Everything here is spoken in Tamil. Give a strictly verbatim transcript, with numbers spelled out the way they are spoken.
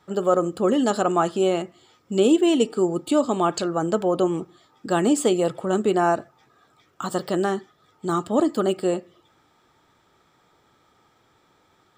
இருந்து வரும் தொழில் நகரமாகிய நெய்வேலிக்கு உத்தியோக மாற்றல் வந்தபோதும் கணேசையர் குழம்பினார். அதற்கென்ன, நான் போகிறேன் துணைக்கு.